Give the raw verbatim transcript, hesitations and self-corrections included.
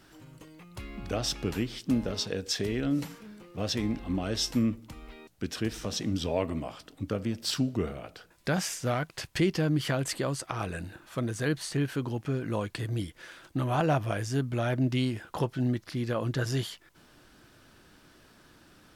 Das Berichten, das Erzählen, was ihn am meisten betrifft, was ihm Sorge macht. Und da wird zugehört. Das sagt Peter Michalski aus Aalen von der Selbsthilfegruppe Leukämie. Normalerweise bleiben die Gruppenmitglieder unter sich.